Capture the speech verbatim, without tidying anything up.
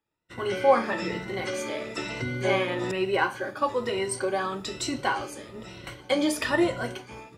twenty-four hundred the next day. Then maybe after a couple days go down to two thousand. And just cut it like